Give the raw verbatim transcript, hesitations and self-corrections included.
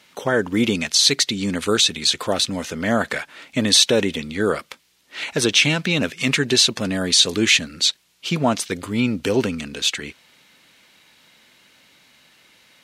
acquired reading at sixty universities across North America, and is studied in Europe. As a champion of interdisciplinary solutions, he wants the green building industry